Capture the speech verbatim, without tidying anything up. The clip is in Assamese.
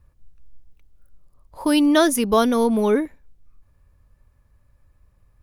শূন্য জীৱন অ মোৰ